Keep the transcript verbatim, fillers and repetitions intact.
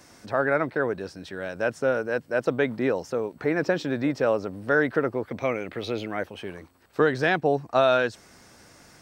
Target, I don't care what distance you're at. That's a, that, that's a big deal. So paying attention to detail is a very critical component of precision rifle shooting. For example, uh, it's